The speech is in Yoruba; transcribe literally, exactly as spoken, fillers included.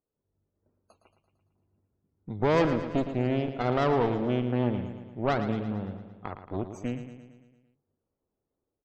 Bọ́ọ̀lù kékeré aláwọ̀ ewé mẹ́rin wà nínú àpótí.